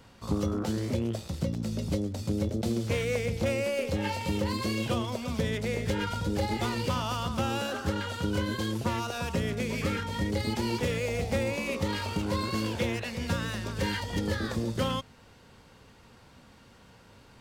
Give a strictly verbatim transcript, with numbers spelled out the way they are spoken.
Hey, hey, come here, Bahamas holiday. Hey, hey, get in line. Come